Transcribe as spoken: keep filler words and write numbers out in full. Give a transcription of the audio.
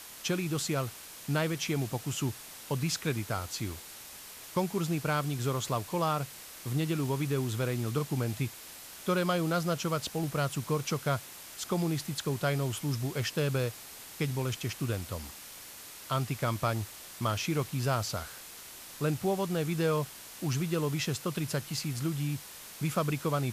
čelí dosiaľ najväčšiemu pokusu o diskreditáciu. Konkurzný právnik Zoroslav Kolár v nedeľu vo videu zverejnil dokumenty, ktoré majú naznačovať spoluprácu Korčoka s komunistickou tajnou službou es té bé, keď bol ešte študentom. Antikampaň má široký zásah. Len pôvodné video už videlo vyše stotridsať tisíc ľudí, vyfabrikovaný